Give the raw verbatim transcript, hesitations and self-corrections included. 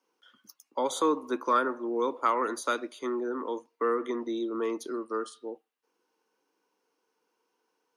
Also, the decline of the royal power inside the Kingdom of Burgundy remains irreversible.